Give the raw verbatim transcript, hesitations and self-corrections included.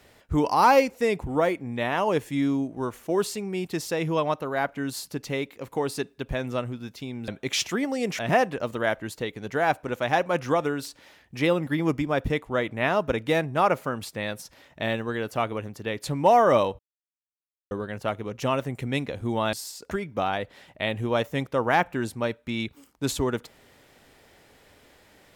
who I think right now, if you were forcing me to say who I want the Raptors to take, of course, it depends on who the team's extremely in- ahead of the Raptors take in the draft. But if I had my druthers, Jalen Green would be my pick right now. But again, not a firm stance. And we're going to talk about him today. Tomorrow, we're going to talk about Jonathan Kuminga, who I'm intrigued by and who I think the Raptors might be the sort of